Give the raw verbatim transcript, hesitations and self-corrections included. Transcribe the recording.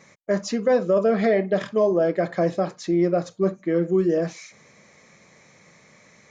Etifeddodd yr hen dechnoleg ac aeth ati i ddatblygu'r fwyell.